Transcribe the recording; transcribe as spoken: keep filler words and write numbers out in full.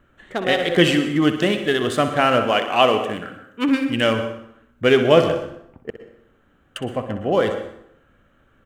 come out. Because you, you would think that it was some kind of like auto tuner, mm-hmm. you know, but it wasn't. It was a fucking voice.